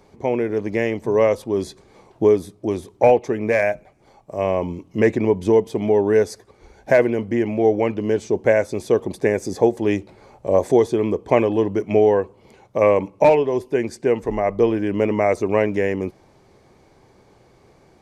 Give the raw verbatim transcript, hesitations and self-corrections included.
Component of the game for us was was was altering that, um, making them absorb some more risk, having them be in more one-dimensional passing circumstances, hopefully uh, forcing them to punt a little bit more. Um, all of those things stem from our ability to minimize the run game. And